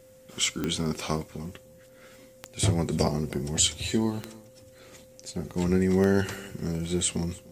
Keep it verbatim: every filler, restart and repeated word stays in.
screws in the top one. Just I want the bottom to be more secure. It's not going anywhere. And there's this one.